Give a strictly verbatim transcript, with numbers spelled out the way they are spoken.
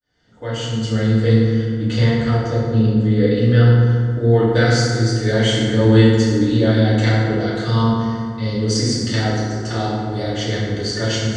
Questions or anything, you can contact me via email, or best is to actually go into E I I capital dot com and you'll see some tabs at the top. We actually have a discussion